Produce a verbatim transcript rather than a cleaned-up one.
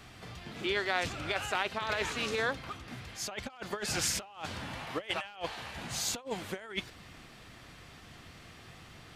Here, guys, we got Psychod, I see here. Psychod versus Saw right now. So very